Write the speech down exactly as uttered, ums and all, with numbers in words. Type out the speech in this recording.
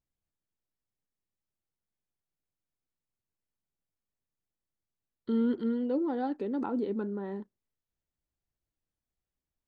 Ừ, ừ, đúng rồi đó, kiểu nó bảo vệ mình mà.